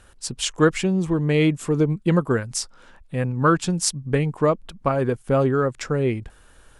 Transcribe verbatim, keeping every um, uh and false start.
Subscriptions were made for the immigrants, and merchants bankrupt by the failure of trade.